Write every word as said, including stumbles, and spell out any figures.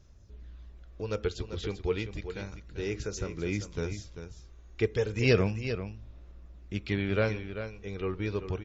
una persecución política de exasambleístas que perdieron y que vivirán en el olvido por